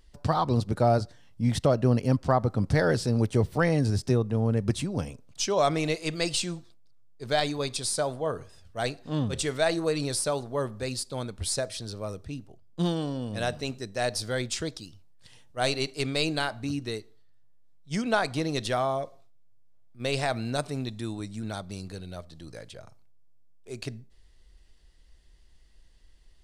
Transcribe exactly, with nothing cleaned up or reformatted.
problems because you start doing the improper comparison with your friends that are still doing it, but you ain't. Sure. I mean, it, it makes you evaluate your self-worth, right? Mm. But you're evaluating your self-worth based on the perceptions of other people. Mm. And I think that that's very tricky, right? It, it may not be that you not getting a job may have nothing to do with you not being good enough to do that job. It could